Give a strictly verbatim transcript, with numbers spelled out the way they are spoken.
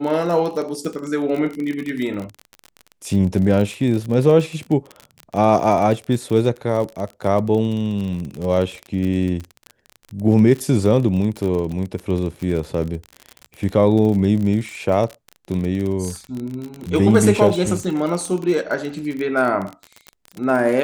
humana, a outra busca trazer o homem pro nível divino. Sim, também acho que isso. Mas eu acho que, tipo, a, a- as pessoas aca- acabam, eu acho que, gourmetizando muito, muita filosofia, sabe? Fica algo meio, meio chato, meio Sim. Eu bem, bem conversei com alguém essa chatinho. semana sobre a gente viver na, na